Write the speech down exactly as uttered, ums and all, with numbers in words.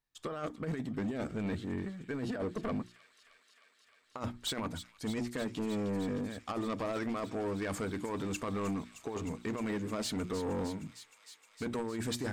Τώρα μέχρι εκεί, παιδιά, δεν έχει, δεν έχει άλλο το πράγμα. Α, ψέματα. Θυμήθηκα και άλλο ένα παράδειγμα από διαφορετικό τέλος πάντων κόσμο. Είπαμε για τη βάση με το, με το ηφαιστειακό